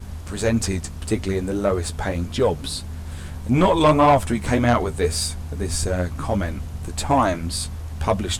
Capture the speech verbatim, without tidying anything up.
presented, particularly in the lowest paying jobs. Not long after he came out with this, this uh, comment, the Times published